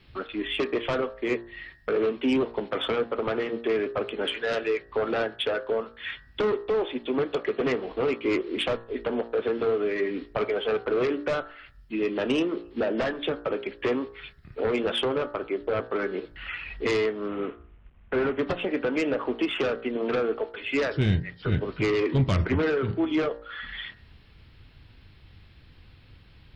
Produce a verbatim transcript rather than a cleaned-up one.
decir, siete faros que preventivos, con personal permanente de parques nacionales, con lancha, con todo, todos los instrumentos que tenemos, ¿no? Y que ya estamos trayendo del Parque Nacional Predelta y del Lanín las lanchas para que estén hoy en la zona para que puedan prevenir. Eh, pero lo que pasa es que también la justicia tiene un grado de complicidad, sí, en esto, sí, porque el primero de julio